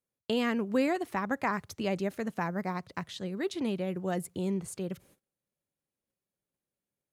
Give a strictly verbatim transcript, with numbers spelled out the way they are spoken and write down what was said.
And where the Fabric Act, the idea for the Fabric Act actually originated was in the state of